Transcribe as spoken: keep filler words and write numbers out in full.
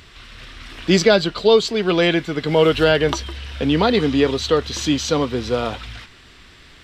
These guys are closely related to the Komodo dragons, and you might even be able to start to see some of his uh,